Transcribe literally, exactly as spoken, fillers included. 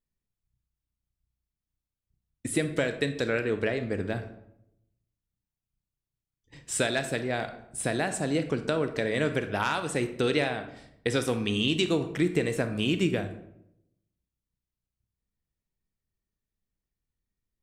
Siempre atento al horario Prime, ¿verdad? Salah salía, Salah salía escoltado por carabineros, ¿verdad? Pues esa historia, esos son míticos, pues, Cristian, esas míticas.